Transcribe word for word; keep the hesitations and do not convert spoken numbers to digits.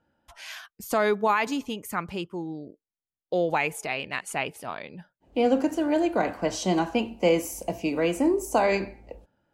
So why do you think some people always stay in that safe zone? Yeah, look, it's a really great question. I think there's a few reasons. So